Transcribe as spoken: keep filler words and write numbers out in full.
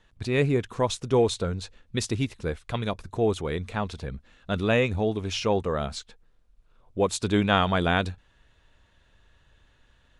But ere he had crossed the door-stones, Mister Heathcliff, coming up the causeway, encountered him, and laying hold of his shoulder, asked, "What's to do now, my lad?"